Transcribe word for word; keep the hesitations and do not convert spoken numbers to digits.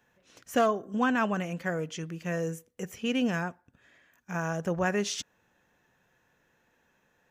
So one, I want to encourage you because it's heating up. Uh, the weather's